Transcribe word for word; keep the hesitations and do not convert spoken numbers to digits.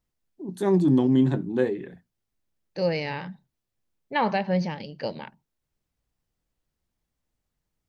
这样子农民很累耶。对呀、那我再分享一个嘛，